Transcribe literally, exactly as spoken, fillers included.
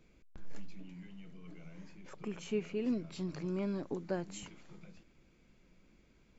включи фильм джентльмены удачи